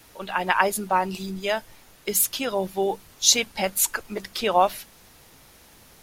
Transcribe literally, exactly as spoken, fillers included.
und eine Eisenbahnlinie ist Kirowo–Tschepezk mit Kirow.